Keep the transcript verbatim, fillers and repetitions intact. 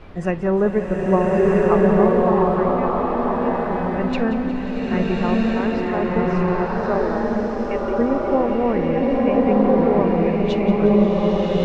As I delivered the blow of the and turned, I beheld Archibald Solo and three or four warriors standing before me in the chamber.